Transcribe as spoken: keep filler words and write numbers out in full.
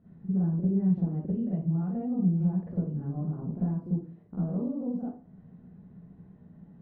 Vám prinášame príbeh mladého muža, ktorý má normálnu prácu, ale rozhodol sa